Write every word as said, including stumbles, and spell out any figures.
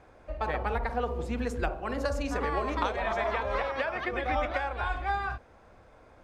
Para tapar la caja de los fusibles, la pones así, se ve bonito. A ver, a ver, ya, ya, ya dejen de criticarla.